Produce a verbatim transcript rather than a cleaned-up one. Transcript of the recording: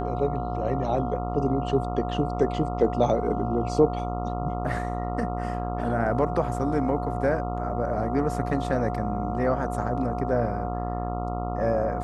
الراجل يا عيني علق، فضل يقول شفتك شفتك شفتك لح- للصبح. انا برضو حصل لي الموقف ده، عجيب بس ما كانش انا، كان ليا واحد صاحبنا كده، آه،